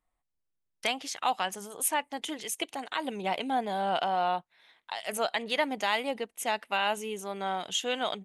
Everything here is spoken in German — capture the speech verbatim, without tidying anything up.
Denke ich auch. Also, das ist halt natürlich es gibt an allem ja immer 'ne, äh also, an jeder Medaille gibt's ja quasi so 'ne schöne und